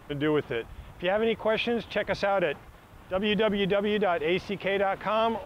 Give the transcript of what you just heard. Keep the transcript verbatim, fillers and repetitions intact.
to do with it. If you have any questions, check us out at w w w dot a c k dot com